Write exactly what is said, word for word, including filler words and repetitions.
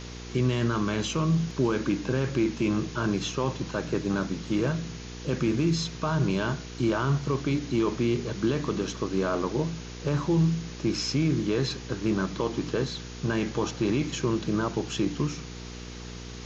είναι ένα μέσον που επιτρέπει την ανισότητα και την αδικία, επειδή σπάνια οι άνθρωποι οι οποίοι εμπλέκονται στο διάλογο έχουν τις ίδιες δυνατότητες να υποστηρίξουν την άποψή τους